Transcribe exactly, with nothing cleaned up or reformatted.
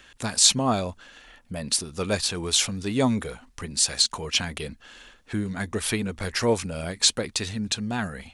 That smile meant that the letter was from the younger Princess Korchagin, whom Agrafena Petrovna expected him to marry.